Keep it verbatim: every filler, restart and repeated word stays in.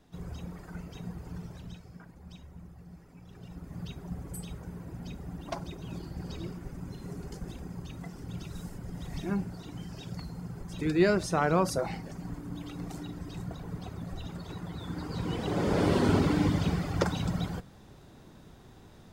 And let's do the other side also.